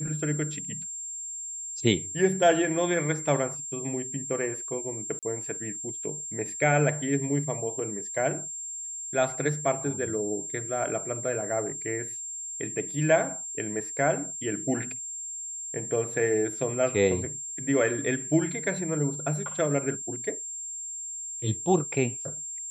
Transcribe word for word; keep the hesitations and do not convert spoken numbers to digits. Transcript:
centro histórico chiquito. Sí. Y está lleno de restaurancitos muy pintorescos donde te pueden servir justo mezcal. Aquí es muy famoso el mezcal. Las tres partes de lo que es la, la planta del agave, que es el tequila, el mezcal y el pulque. Entonces, son las... Okay. Son de, digo, el, el pulque casi no le gusta. ¿Has escuchado hablar del pulque? El pulque.